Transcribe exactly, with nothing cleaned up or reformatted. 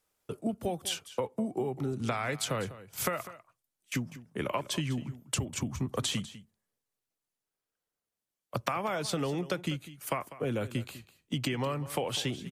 ubrugt og uåbnet legetøj før jul, eller op til jul to tusind og ti. Og der var altså nogen, der gik frem, eller gik i gemmeren for at se,